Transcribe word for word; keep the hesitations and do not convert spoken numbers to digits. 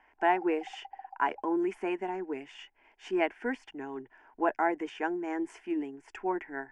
But I wish, I only say that I wish, she had first known what are this young man's feelings toward her.